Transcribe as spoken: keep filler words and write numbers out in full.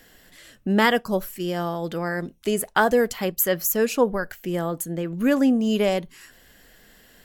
medical field or these other types of social work fields, and they really needed